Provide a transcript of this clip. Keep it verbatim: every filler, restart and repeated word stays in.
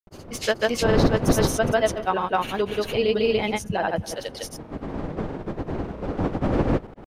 This was this was was was was was long long and look look really really and slide.